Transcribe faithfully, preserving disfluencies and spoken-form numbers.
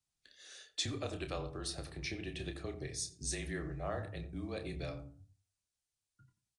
Two other developers have contributed to the codebase, Xavier Renard and Uwe Ebel.